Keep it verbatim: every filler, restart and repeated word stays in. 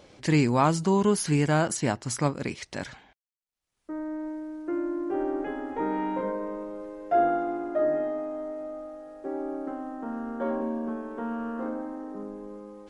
Tri u As-Duru svira Svjatoslav Richter.